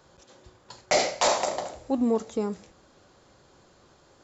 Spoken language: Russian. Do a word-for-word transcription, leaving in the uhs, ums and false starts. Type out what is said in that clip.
удмуртия